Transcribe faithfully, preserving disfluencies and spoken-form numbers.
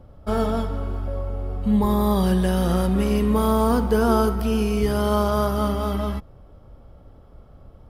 माला में मादा गया।